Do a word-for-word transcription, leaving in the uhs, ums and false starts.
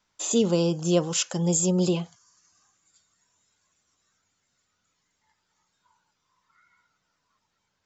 красивая девушка на земле.